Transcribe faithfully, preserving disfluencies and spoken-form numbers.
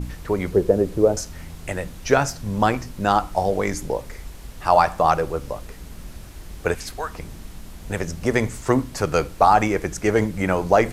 to what you presented to us, and it just might not always look how I thought it would look. But if it's working, and if it's giving fruit to the body, if it's giving, you know, life